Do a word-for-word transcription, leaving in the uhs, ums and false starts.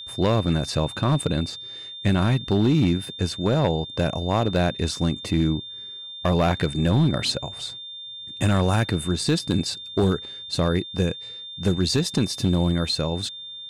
love and that self-confidence. And I believe as well that a lot of that is linked to our lack of knowing ourselves and our lack of resistance, or sorry, the the resistance to knowing ourselves